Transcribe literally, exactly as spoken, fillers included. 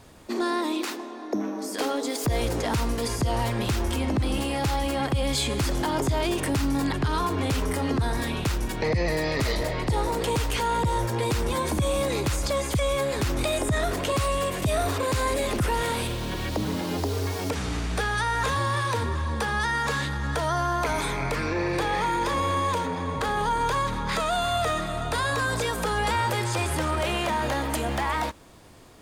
Mine. So just lay down beside me. Give me all your issues. I'll take them and I'll make them mine. Don't get caught up in your feelings. Just feel them. It's okay if you wanna cry. Oh, oh, oh, oh, oh, oh, oh. I'll hold you forever. Chase away all of your bad.